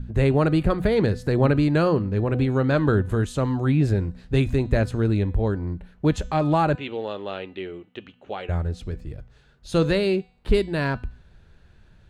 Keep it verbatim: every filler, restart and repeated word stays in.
They want to become famous. They want to be known. They want to be remembered for some reason. They think that's really important, which a lot of people online do, to be quite honest with you. So they kidnap